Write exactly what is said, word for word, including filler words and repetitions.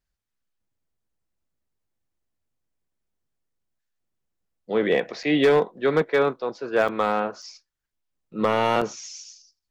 Muy bien, pues sí, yo, yo me quedo entonces ya más, más